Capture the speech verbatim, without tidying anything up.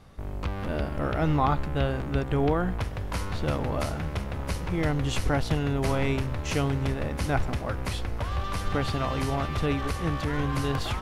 uh, or unlock the, the door. So uh, here I'm just pressing it away, showing you that nothing works. Press it all you want until you enter in this